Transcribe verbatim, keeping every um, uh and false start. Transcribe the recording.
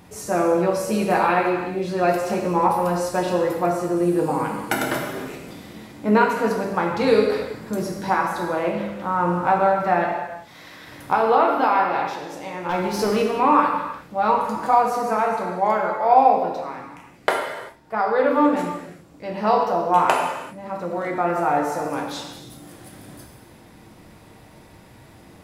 So you'll see that I usually like to take them off unless special requested to leave them on. And that's because with my Duke, who's passed away, um, I learned that I love the eyelashes and I used to leave them on. Well, it caused his eyes to water all the time. Got rid of them and it helped a lot. I didn't have to worry about his eyes so much.